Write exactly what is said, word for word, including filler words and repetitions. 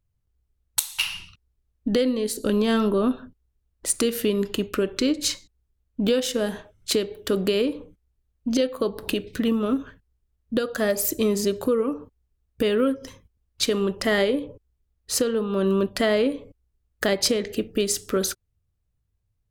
Dennis Onyango, Stephen Kiprotich, Joshua Cheptogei, Jacob Kiplimo, Dorcas Inzikuru, Peruth Chemutai, Solomon Mutai kaachiel gi Peace Prosper.